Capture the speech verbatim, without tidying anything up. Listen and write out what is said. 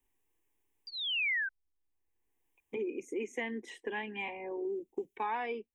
E, e, e sente estranho é o, o pai